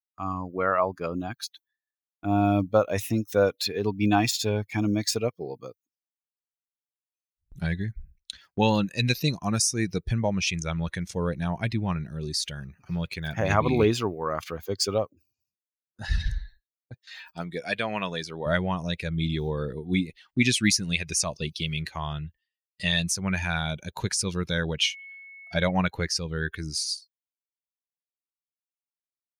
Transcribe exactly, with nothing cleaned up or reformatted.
uh, where I'll go next. Uh, but I think that it'll be nice to kind of mix it up a little bit. I agree. Well, and, and the thing, honestly, the pinball machines I'm looking for right now, I do want an early Stern. I'm looking at. Hey, maybe... how about a Laser War after I fix it up? I'm good. I don't want a Laser War. I want like a Meteor. We we just recently had the Salt Lake Gaming Con, and someone had a Quicksilver there, which I don't want a Quicksilver because